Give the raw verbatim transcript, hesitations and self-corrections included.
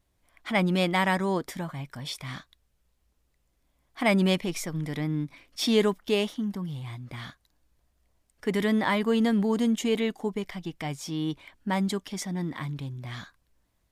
하나님의 나라로 들어갈 것이다. 하나님의 백성들은 지혜롭게 행동해야 한다. 그들은 알고 있는 모든 죄를 고백하기까지 만족해서는 안 된다.